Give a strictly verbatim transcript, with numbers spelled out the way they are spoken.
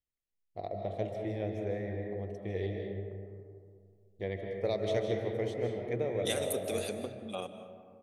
دخلت فيها ازاي؟ عملت فيها ايه؟ يعني كنت بتلعب بشكل بروفيشنال وكده يعني كنت ولا؟ بحبها